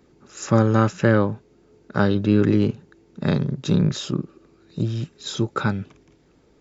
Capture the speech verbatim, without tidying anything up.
Falafel Idili and